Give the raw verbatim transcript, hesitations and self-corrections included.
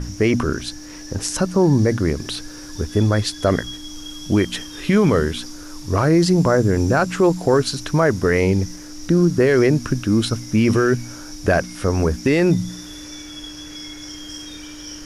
vapors and subtle megrims within my stomach, which humors, rising by their natural courses to my brain, do therein produce a fever that from within